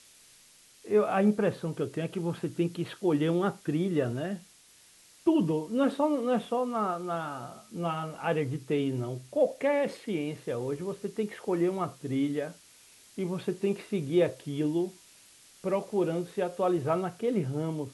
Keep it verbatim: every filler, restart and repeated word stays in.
Eu, a impressão que eu tenho é que você tem que escolher uma trilha, né? Tudo, não é só, não é só na, na, na área de T I, não. Qualquer ciência hoje, você tem que escolher uma trilha e você tem que seguir aquilo, procurando se atualizar naquele ramo.